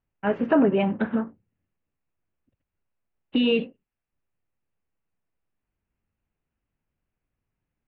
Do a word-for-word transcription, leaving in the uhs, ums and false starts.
Así está muy bien. Ajá. Y